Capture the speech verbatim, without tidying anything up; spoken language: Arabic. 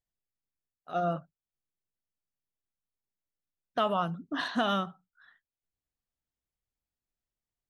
اه طبعا اه.